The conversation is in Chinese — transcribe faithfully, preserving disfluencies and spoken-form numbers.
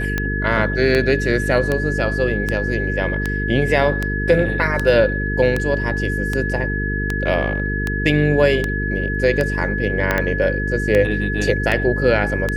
啊，对对对，其实销售是销售，营销是营销嘛。营销更大的工作，它其实是在呃定位你这个产品啊，你的这些潜在顾客啊什么之